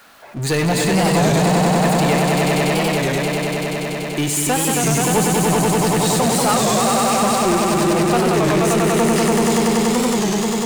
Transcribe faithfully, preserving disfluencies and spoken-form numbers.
Vous avez mentionné avant F D I. Et ça, c'est une grosse sans ça, je pense que vous n'aurez pas de